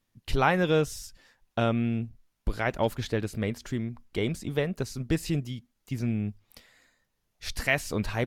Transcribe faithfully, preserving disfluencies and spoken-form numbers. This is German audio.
kleineres, ähm, breit aufgestelltes Mainstream-Games-Event, das ein bisschen die, diesen Stress und Hype